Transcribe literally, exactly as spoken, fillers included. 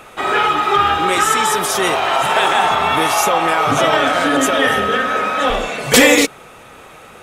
You may see some shit. Bitch told me I was on. I had to tell her.